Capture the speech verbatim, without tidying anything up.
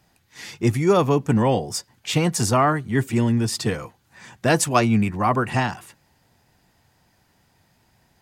If you have open roles, chances are you're feeling this too. That's why you need Robert Half.